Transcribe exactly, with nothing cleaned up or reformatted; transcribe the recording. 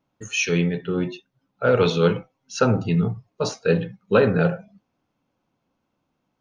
що імітують аерозоль, сангіну, пастель, лайнер